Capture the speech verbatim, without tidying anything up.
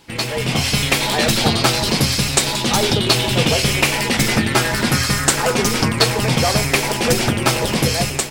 I have come. I believe in the right of the I believe that the majority of the great people